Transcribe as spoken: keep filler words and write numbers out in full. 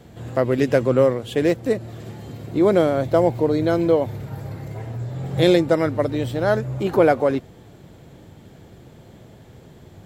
papeleta color celeste. Y bueno, estamos coordinando en la interna del Partido Nacional y con la coalición.